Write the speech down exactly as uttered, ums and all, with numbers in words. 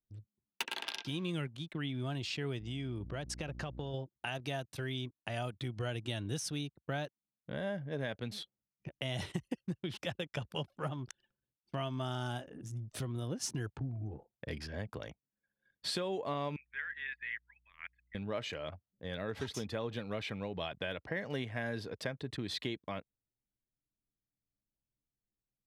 gaming or geekery we want to share with you. Brett's got a couple. I've got three. I outdo Brett again this week. Brett? Eh, it happens. And we've got a couple from from uh, from the listener pool. Exactly. So um, there is a robot in Russia, an artificially intelligent Russian robot that apparently has attempted to escape on